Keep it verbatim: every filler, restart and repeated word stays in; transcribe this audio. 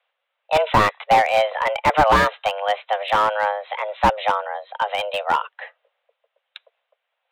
In fact, there is an everlasting list of genres and subgenres of indie rock.